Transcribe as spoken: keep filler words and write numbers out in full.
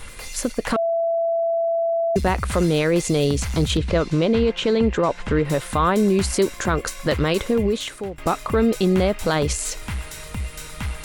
of the car back from Mary's knees, and she felt many a chilling drop through her fine new silk trunks that made her wish for buckram in their place.